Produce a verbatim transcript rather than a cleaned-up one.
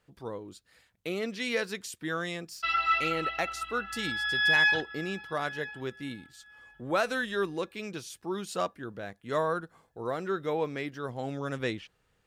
pros. Angie has experience and expertise to tackle any project with ease. Whether you're looking to spruce up your backyard or undergo a major home renovation,